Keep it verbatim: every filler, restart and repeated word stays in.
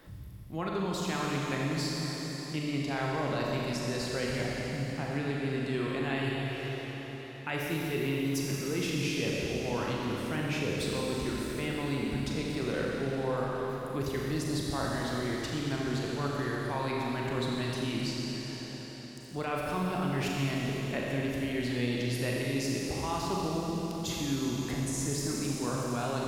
One of the most challenging things in the entire world, I think, is this right here. I really, really do. And I I think that in intimate relationship, or in your friendships, or with your family in particular, or with your business partners, or your team members at work, or your colleagues, or mentors, or mentees, what I've come to understand at thirty-three years of age is that it is impossible to consistently work well and